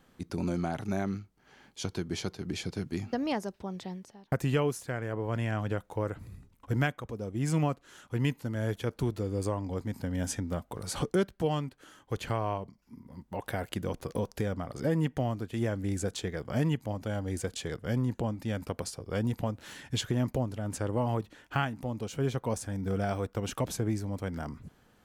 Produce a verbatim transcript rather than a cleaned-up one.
tónő már nem, stb. stb. stb. De mi az a pontrendszer? Hát így Ausztráliában van ilyen, hogy akkor hogy megkapod a vízumot, hogy mit tudom, hogyha tudod az angolt, mit tudom, milyen szinten, akkor az öt pont, hogyha akárki ott, ott él már az ennyi pont, hogyha ilyen végzettséged van ennyi pont, olyan végzettséged van ennyi pont, ilyen tapasztalat ennyi pont, és akkor ilyen pontrendszer van, hogy hány pontos vagy, és akkor azt indul el, hogy te most kapsz-e vízumot, vagy nem.